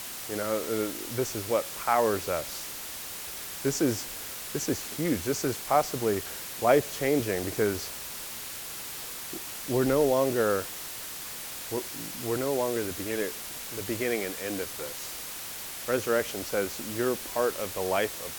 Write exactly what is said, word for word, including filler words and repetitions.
You know, uh, this is what powers us. This is, this is huge. This is possibly life-changing because we're no longer, we're, we're no longer the beginning, the beginning and end of this. Resurrection says you're part of the life of